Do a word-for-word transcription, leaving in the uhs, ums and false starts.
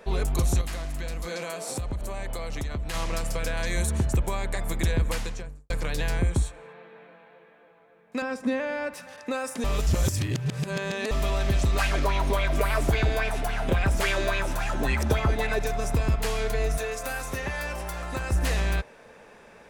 Улыбку все как первый раз. Запах твоей кожи, я в нем растворяюсь. С тобой как в игре, в этой части сохраняюсь. Нас нет, нас нет. Было между нами уходит рассвет, рассвет. Никто не найдет нас с тобой, ведь здесь нас нет, нас нет.